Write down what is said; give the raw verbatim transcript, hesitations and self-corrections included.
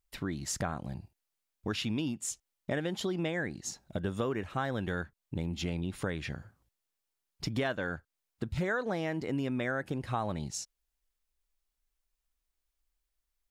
three Scotland, where she meets and eventually marries a devoted Highlander named Jamie Fraser. Together, the pair land in the American colonies.